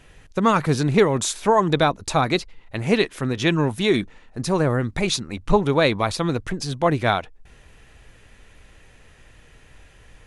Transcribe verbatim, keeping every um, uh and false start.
The markers and heralds thronged about the target and hid it from the general view until they were impatiently pulled away by some of the prince's bodyguard.